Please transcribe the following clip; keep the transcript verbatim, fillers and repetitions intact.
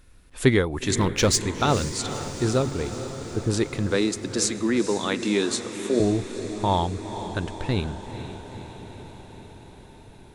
Figure which is not justly balanced is ugly, because it conveys the disagreeable ideas of fall, harm, and pain.